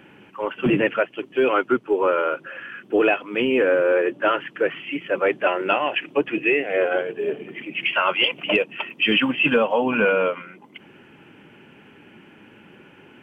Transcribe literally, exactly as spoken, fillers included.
construire des infrastructures un peu pour euh, pour l'armée. Euh, dans ce cas-ci, ça va être dans le Nord. Je ne peux pas tout dire euh, de, ce, qui, ce qui s'en vient. Puis euh, je joue aussi le rôle... Euh,